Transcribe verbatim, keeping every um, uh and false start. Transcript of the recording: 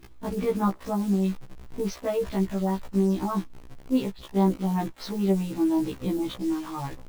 and he did not throw me. He saved and caressed me. Oh, he is gentler and sweeter even than the image in my heart.